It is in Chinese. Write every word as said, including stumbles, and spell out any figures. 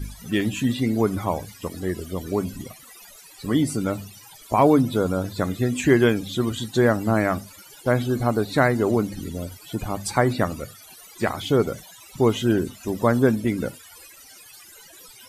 连续性问号种类的这种问题啊。什么意思呢？发问者呢想先确认是不是这样那样，但是他的下一个问题呢是他猜想的、假设的，或是主观认定的。